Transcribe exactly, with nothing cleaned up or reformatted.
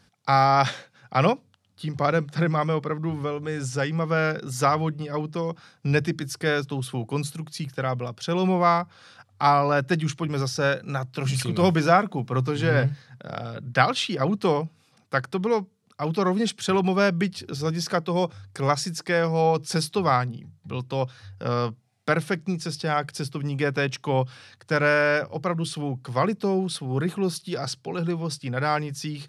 A ano, tím pádem tady máme opravdu velmi zajímavé závodní auto, netypické s tou svou konstrukcí, která byla přelomová, ale teď už pojďme zase na trošičku Musíme. toho bizárku, protože mm. další auto, tak to bylo auto rovněž přelomové, byť z hlediska toho klasického cestování. Byl to uh, perfektní cesták, cestovní GTčko, které opravdu svou kvalitou, svou rychlostí a spolehlivostí na dálnicích